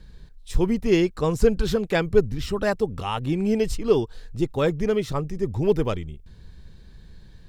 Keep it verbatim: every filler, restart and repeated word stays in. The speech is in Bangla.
ছবিতে কনসেনট্রেশন ক্যাম্পের দৃশ্যটা এত গা ঘিনঘিনে ছিল যে কয়েকদিন আমি শান্তিতে ঘুমোতে পারিনি।